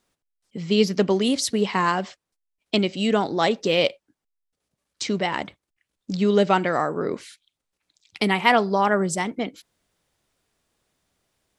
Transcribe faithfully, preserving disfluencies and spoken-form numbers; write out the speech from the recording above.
these are the beliefs we have. And if you don't like it, too bad. You live under our roof. And I had a lot of resentment.